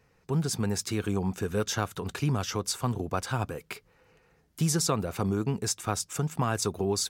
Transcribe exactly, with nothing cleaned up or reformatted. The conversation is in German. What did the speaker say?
Bundesministerium für Wirtschaft und Klimaschutz von Robert Habeck. Dieses Sondervermögen ist fast fünfmal so groß